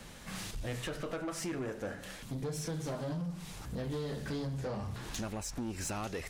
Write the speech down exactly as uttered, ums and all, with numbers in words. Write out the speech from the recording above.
A jak často tak masírujete? Deset za den, jak je klientela. Na vlastních zádech